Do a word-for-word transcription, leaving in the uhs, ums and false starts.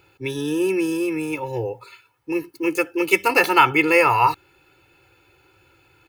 มี มี มี โอ้โฮ มึง มึงจะ มึงคิดตั้งแต่สนามบินเลยเหรอ?